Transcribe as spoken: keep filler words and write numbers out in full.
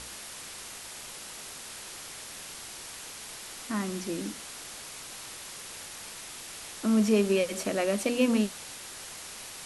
हाँ जी। मुझे भी अच्छा लगा, चलिए मिल